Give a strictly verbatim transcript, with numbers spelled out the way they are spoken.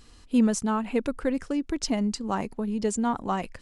He must not hypocritically pretend to like what he does not like.